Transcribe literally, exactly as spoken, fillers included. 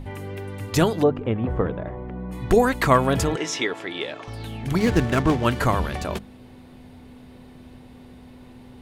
Don't look any further. Borat Car Rental is here for you. We're the number one car rental.